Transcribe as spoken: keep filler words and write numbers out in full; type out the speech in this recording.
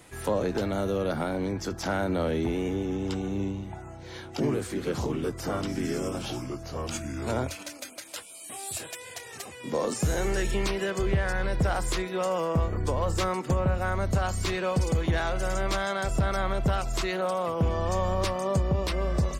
فایده نداره همین تو تنهایی، اون رفیق خلتم بیار. باز زندگی میده بوی همه تحصیلار، بازم پر غم تحصیلار، برو گردن من اصلا همه تقصیرها.